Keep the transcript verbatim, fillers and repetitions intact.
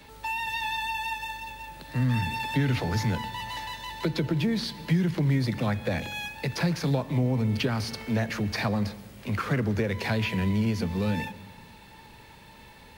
Mm, beautiful, isn't it? But to produce beautiful music like that, it takes a lot more than just natural talent, incredible dedication and years of learning.